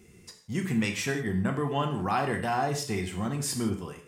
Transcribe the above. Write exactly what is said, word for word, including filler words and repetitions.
you can make sure your number one ride or die stays running smoothly.